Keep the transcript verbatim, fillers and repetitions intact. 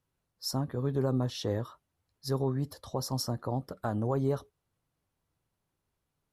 cinq rue de la Machère, zéro huit, trois cent cinquante à Noyers-Perpignan